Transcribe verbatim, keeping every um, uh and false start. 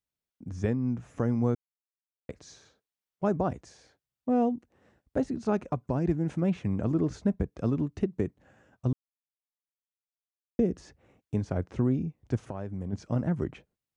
Zend framework. Why bytes? Well, basically it's like a byte of information, a little snippet, a little tidbit, a little bits inside three to five minutes on average.